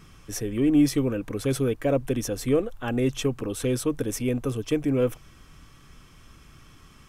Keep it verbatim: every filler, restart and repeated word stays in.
Se dio inicio con el proceso de caracterización, han hecho proceso trescientas ochenta y nueve